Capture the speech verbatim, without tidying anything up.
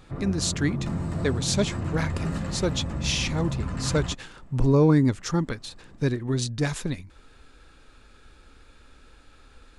In the street, there was such racket, such shouting, such blowing of trumpets that it was deafening.